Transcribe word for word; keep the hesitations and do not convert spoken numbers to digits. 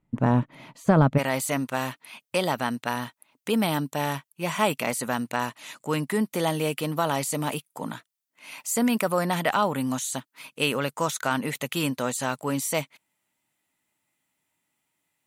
salaperäisempää, elävämpää, pimeämpää ja häikäisevämpää kuin kynttilänliekin valaisema ikkuna. Se, minkä voi nähdä auringossa, ei ole koskaan yhtä kiintoisaa kuin se,